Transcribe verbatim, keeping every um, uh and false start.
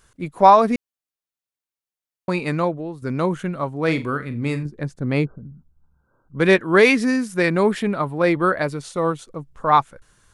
Equality ennobles the notion of labor in men's estimation, but it raises the notion of labor as a source of profit.